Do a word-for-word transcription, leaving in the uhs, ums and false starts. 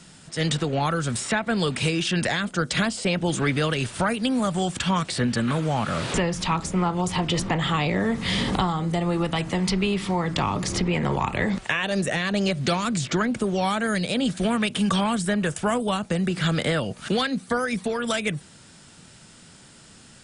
into the waters of seven locations after test samples revealed a frightening level of toxins in the water. Those toxin levels have just been higher um, than we would like them to be for dogs to be in the water. Adams adding if dogs drink the water in any form, it can cause them to throw up and become ill. One furry four-legged